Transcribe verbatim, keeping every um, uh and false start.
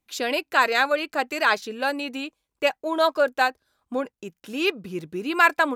शैक्षणीक कार्यावळींखातीर आशिल्लो निधी ते उणो करतात म्हूण इतली भिरभिरी मारता